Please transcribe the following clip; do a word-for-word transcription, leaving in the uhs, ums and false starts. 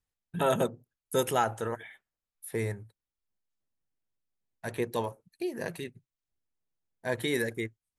تطلع تروح فين؟ اكيد طبعا، اكيد اكيد اكيد اكيد.